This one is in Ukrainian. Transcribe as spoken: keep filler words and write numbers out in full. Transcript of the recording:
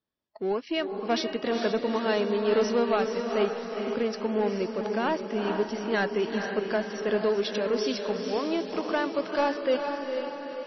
Кофі. Ваша підтримка допомагає мені розвивати цей українськомовний подкаст і витісняти із подкаст середовища російськомовні True Crime подкасти.